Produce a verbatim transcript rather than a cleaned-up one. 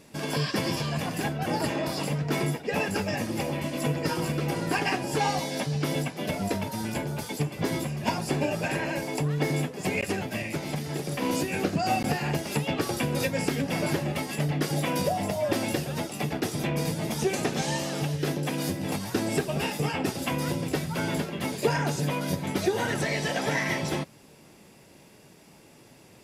Give it to me. I got soul. I'm Superman. It's easy to me. Superman. Give me Superman. Superman. Superman. Klaus, you want to sing it to the band?